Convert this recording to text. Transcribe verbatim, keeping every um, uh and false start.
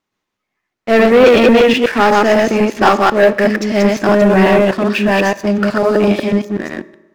Every image processing software contains automatic contrasting code enhancement.